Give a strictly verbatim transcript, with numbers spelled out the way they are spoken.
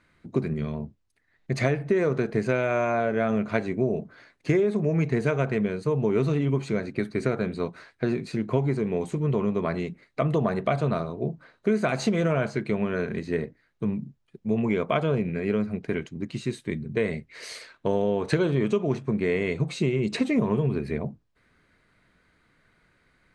없거든요. 잘 때 어떤 대사량을 가지고 계속 몸이 대사가 되면서 뭐 여섯, 일곱 시간씩 계속 대사가 되면서 사실 거기서 뭐 수분도 어느 정도 많이, 땀도 많이 빠져나가고 그래서 아침에 일어났을 경우는 이제 좀 몸무게가 빠져 있는 이런 상태를 좀 느끼실 수도 있는데, 어, 제가 이제 여쭤보고 싶은 게 혹시 체중이 어느 정도 되세요?